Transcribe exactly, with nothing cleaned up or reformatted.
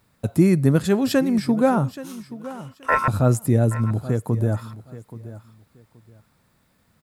עתיד, הם יחשבו שאני משוגע. אחזתי אז ממוחי הקודח.